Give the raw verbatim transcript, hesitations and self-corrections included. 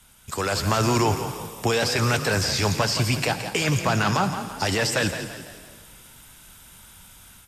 Nicolás Maduro puede hacer una transición pacífica en Panamá. Allá está el